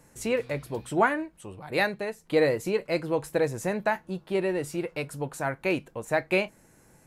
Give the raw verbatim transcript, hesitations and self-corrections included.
decir Xbox One, sus variantes, quiere decir Xbox trescientos sesenta y quiere decir Xbox Arcade, o sea que